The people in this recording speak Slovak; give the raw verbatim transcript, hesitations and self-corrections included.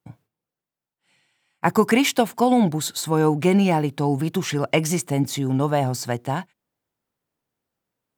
Ako Krištof Kolumbus svojou genialitou vytušil existenciu nového sveta,